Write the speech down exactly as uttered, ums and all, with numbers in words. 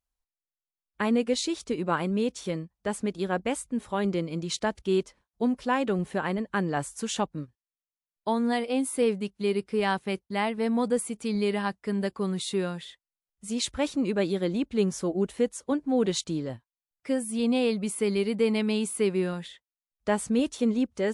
Eine Geschichte über ein Mädchen, das mit ihrer besten Freundin in die Stadt geht, um Kleidung für einen Anlass zu shoppen. Onlar en sevdikleri kıyafetler ve moda stilleri hakkında konuşuyor. Sie sprechen über ihre Lieblingsoutfits und Modestile. Kız yeni elbiseleri denemeyi seviyor. Das Mädchen liebt es,